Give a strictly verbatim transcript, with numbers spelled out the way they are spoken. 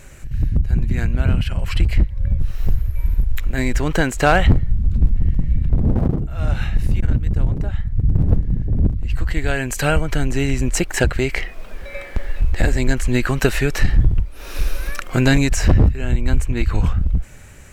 Dann wieder ein mörderischer Aufstieg. Und dann geht es runter ins Tal. Äh, vierhundert Meter runter. Ich gucke hier gerade ins Tal runter und sehe diesen Zickzackweg, der den ganzen Weg runterführt. Und dann geht es wieder den ganzen Weg hoch.